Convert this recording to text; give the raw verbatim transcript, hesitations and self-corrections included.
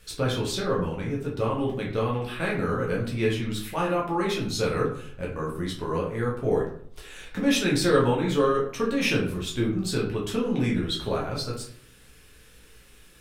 Special ceremony at the Donald McDonald Hangar at M T S U's Flight Operations Center at Murfreesboro Airport. Commissioning ceremonies are a tradition for students in platoon leaders class. That's